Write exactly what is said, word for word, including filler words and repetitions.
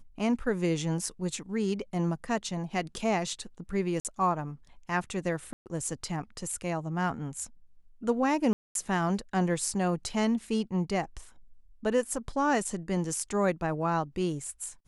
and provisions which Reed and McCutcheon had cached the previous autumn after their fruitless attempt to scale the mountains. The wagon was found under snow ten feet in depth, but its supplies had been destroyed by wild beasts.